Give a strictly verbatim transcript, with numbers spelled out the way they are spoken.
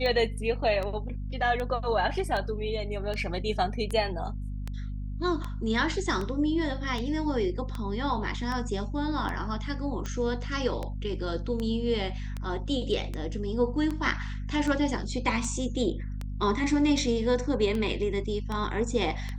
乐的机会。我不知道如果我要是想度蜜月，你有没有什么地方推荐呢？哦，你要是想度蜜月的话，因为我有一个朋友马上要结婚了，然后他跟我说他有这个度蜜月呃地点的这么一个规划。他说他想去大溪地，哦，他说那是一个特别美丽的地方，而且